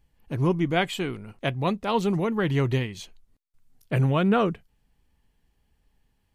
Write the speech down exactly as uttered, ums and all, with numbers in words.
and we'll be back soon at one thousand one Radio Days. And one note,